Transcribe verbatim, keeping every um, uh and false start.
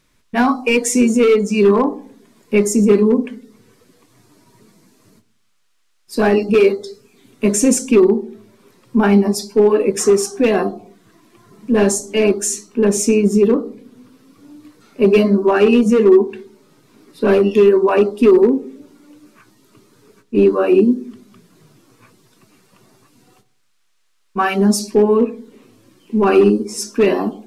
Now x is a zero, x is a root. So I'll get x cube minus four x square plus x plus c is zero. Again y is a root. So I'll do y cube py minus four y square